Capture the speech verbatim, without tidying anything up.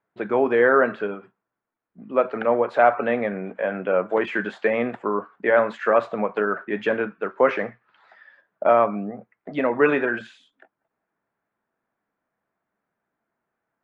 to go there and to let them know what's happening and, and uh, voice your disdain for the Islands Trust and what they're, the agenda they're pushing. Um, you know, really there's,